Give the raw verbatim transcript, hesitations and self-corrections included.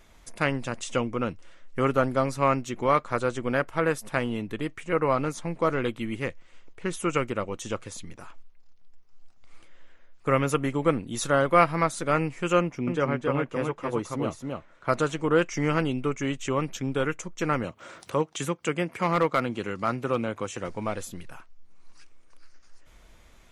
팔레스타인 자치정부는 요르단강 서안지구와 가자지구 내 팔레스타인인들이 필요로 하는 성과를 내기 위해 필수적이라고 지적했습니다. 그러면서 미국은 이스라엘과 하마스 간 휴전 중재 활동을 계속하고 있으며, 있으며 가자지구로의 중요한 인도주의 지원 증대를 촉진하며 더욱 지속적인 평화로 가는 길을 만들어낼 것이라고 말했습니다.